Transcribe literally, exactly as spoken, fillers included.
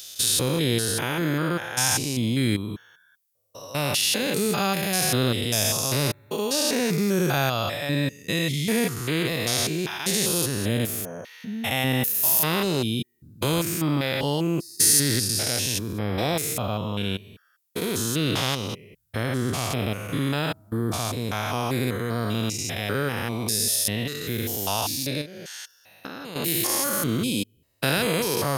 So if I'm asking you, uh, should I answer yes or no? And you really answer. And finally, of my own suggestion, my family is not, and I'm not right out here around the city. For me, I